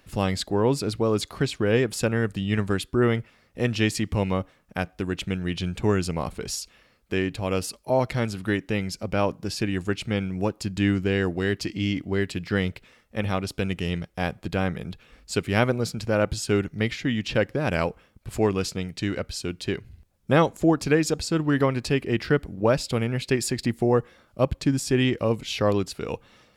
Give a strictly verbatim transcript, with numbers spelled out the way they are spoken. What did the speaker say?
Flying Squirrels, as well as Chris Ray of Center of the Universe Brewing and J C Poma at the Richmond Region Tourism Office. They taught us all kinds of great things about the city of Richmond, what to do there, where to eat, where to drink, and how to spend a game at the Diamond. So if you haven't listened to that episode, make sure you check that out before listening to episode two. Now, for today's episode, we're going to take a trip west on Interstate sixty-four up to the city of Charlottesville.